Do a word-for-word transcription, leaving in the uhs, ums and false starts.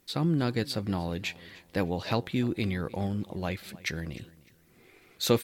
some nuggets of knowledge that will help you in your own life journey. So